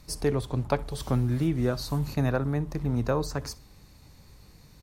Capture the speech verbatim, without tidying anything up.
Este, los contactos con Libia son generalmente limitados a